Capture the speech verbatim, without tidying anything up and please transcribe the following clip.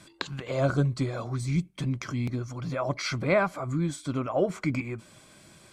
Während der Hussitenkriege wurde der Ort schwer verwüstet und aufgegeben.